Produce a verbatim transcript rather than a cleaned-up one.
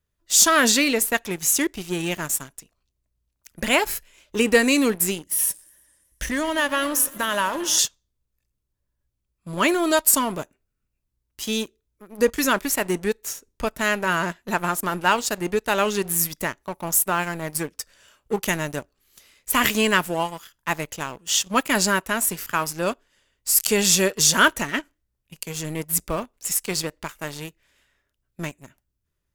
changer le cercle vicieux puis vieillir en santé. Bref, les données nous le disent. Plus on avance dans l'âge, moins nos notes sont bonnes. Puis, de plus en plus, ça débute pas tant dans l'avancement de l'âge, ça débute à l'âge de dix-huit ans, qu'on considère un adulte au Canada. Ça n'a rien à voir avec l'âge. Moi, quand j'entends ces phrases-là, ce que je, j'entends et que je ne dis pas, c'est ce que je vais te partager maintenant.